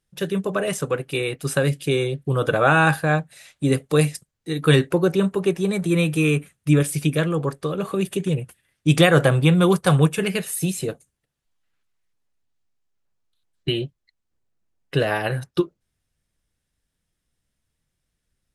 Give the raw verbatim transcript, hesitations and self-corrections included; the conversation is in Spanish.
mucho tiempo para eso, porque tú sabes que uno trabaja y después, eh, con el poco tiempo que tiene, tiene que diversificarlo por todos los hobbies que tiene. Y claro, también me gusta mucho el ejercicio. Sí, claro. Tú,